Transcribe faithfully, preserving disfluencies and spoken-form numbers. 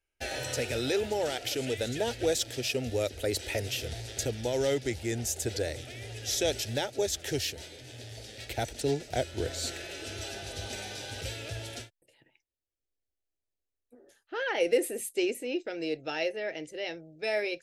Take a little more action with a NatWest Cushion Workplace Pension. Tomorrow begins today. Search NatWest Cushion. Capital at risk. Hi, this is Stacy from The Advisor, and today I'm very excited